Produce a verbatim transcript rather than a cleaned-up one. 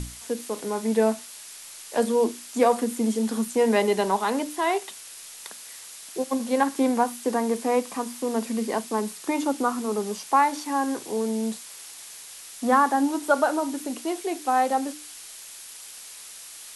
Outfits dort immer wieder. Also die Outfits, die dich interessieren, werden dir dann auch angezeigt. Und je nachdem, was dir dann gefällt, kannst du natürlich erstmal einen Screenshot machen oder so speichern. Und ja, dann wird es aber immer ein bisschen knifflig, weil dann bist